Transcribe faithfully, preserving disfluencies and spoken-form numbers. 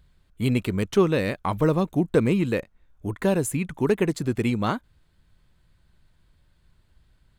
இன்னிக்கு மெட்ரோல அவ்வளவா கூட்டமே இல்ல, உட்கார சீட் கூட கிடைச்சது தெரியுமா?